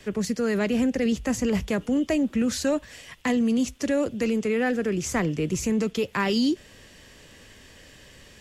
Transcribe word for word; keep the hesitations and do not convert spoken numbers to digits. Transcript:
a propósito de varias entrevistas en las que apunta incluso al ministro del Interior, Álvaro Elizalde, diciendo que ahí